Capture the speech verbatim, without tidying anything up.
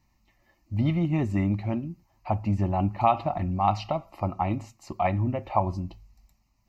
Wie wir hier sehen können, hat diese Landkarte einen Maßstab von eins zu hunderttausend.